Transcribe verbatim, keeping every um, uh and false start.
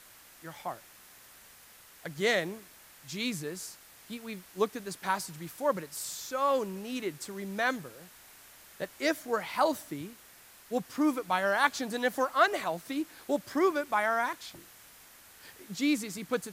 your heart. Again, Jesus, he, we've looked at this passage before, but it's so needed to remember that if we're healthy, we'll prove it by our actions. And if we're unhealthy, we'll prove it by our actions. Jesus, he puts it